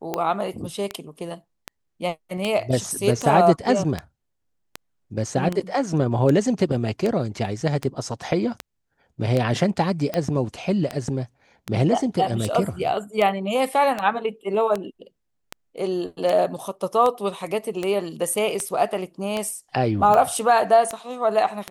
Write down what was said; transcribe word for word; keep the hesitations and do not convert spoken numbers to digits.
وعملت مشاكل وكده. يعني هي بس بس شخصيتها عدت فيها. أزمة. بس عدت مم. أزمة، ما هو لازم تبقى ماكرة. انت عايزاها تبقى سطحية؟ ما هي عشان تعدي أزمة وتحل أزمة، ما هي لا لازم لا، تبقى مش ماكرة. قصدي قصدي يعني ان هي فعلا عملت اللي هو المخططات والحاجات اللي هي الدسائس، وقتلت ناس. ما ايوه. اعرفش بقى ده صحيح ولا لا، احنا